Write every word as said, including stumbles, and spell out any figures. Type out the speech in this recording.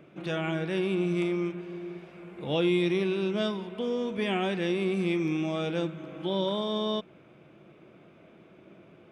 عليهم غير المغضوب عليهم ولا الضالين